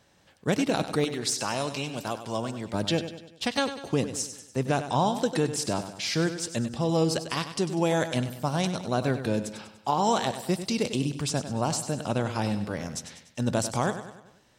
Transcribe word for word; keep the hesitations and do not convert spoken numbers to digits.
Ready to upgrade your style game without blowing your budget? Check out Quince. They've got all the good stuff, shirts and polos, activewear, and fine leather goods, all at fifty to eighty percent less than other high-end brands. And the best part?